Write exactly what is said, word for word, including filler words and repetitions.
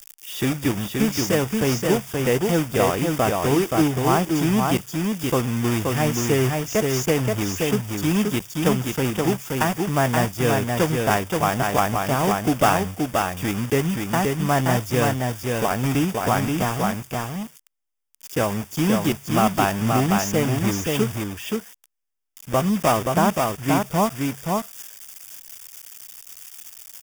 Sử dụng pixel Facebook để theo dõi và tối ưu hóa chiến dịch. Phần mười hai C. Cách xem hiệu suất chiến dịch trong Facebook Ad Manager trong tài khoản quảng cáo của bạn. Chuyển đến Ad Manager, quản lý quảng cáo. Chọn chiến dịch mà bạn muốn xem hiệu suất. Bấm vào tab Report.